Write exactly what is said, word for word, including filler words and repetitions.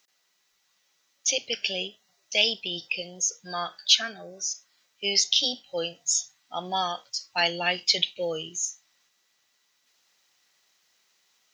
Typically, day beacons mark channels whose key points are marked by lighted buoys.